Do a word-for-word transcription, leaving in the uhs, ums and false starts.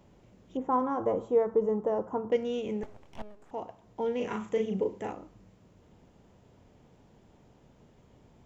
He found out that she represented a company in the court only after he booked out